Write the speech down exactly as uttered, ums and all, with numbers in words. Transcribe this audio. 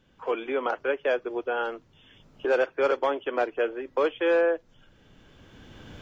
کلی رو مطرح کرده بودن که در اختیار بانک مرکزی باشه